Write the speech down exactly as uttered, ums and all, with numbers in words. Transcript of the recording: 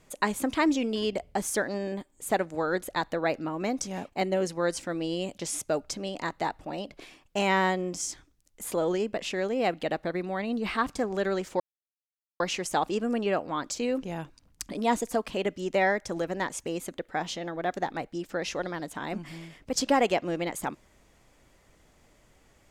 I sometimes you need a certain set of words at the right moment. Yep. And those words for me just spoke to me at that point. And slowly but surely, I would get up every morning. You have to literally force yourself, even when you don't want to. Yeah. And yes, it's okay to be there, to live in that space of depression or whatever that might be for a short amount of time. Mm-hmm. But you got to get moving at some point.